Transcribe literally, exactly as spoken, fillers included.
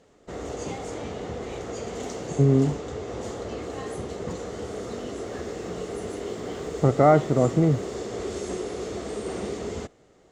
हम्म। प्रकाश रोशनी।